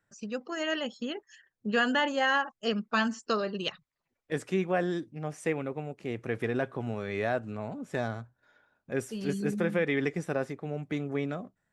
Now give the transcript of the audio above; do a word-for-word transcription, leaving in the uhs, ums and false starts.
Si yo pudiera elegir, yo andaría en pants todo el día. Es que igual, no sé, uno como que prefiere la comodidad, ¿no? O sea, es, es, es Y preferible que estar así como un pingüino